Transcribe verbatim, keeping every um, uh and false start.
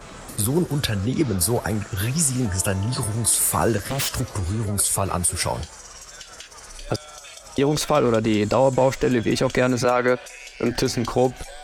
so ein Unternehmen, so einen riesigen Sanierungsfall, Restrukturierungsfall anzuschauen? Sanierungsfall oder die Dauerbaustelle, wie ich auch gerne sage, im ThyssenKrupp